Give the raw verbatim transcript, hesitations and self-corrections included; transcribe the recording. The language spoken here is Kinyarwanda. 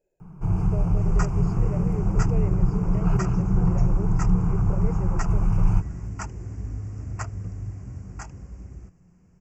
bakongera gusubiramo ibikorwa remezo byangiritse kugira ngo bikomeze gukorwa.